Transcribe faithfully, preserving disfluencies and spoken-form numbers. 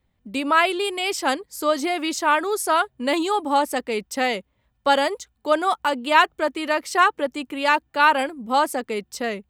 Demyelination सोझे विषाणुसँ नहियो भऽ सकैत छै, परञ्च कोनो अज्ञात प्रतिरक्षा प्रतिक्रियाक कारण भऽ सकैत छै।